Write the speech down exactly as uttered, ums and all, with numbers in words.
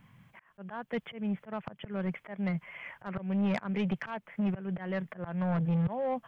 Odată ce Ministerul Afacerilor Externe al României am ridicat nivelul de alertă la nouă din nou,